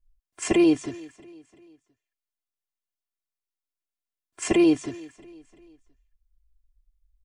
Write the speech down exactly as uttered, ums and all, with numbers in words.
Friður. Friður.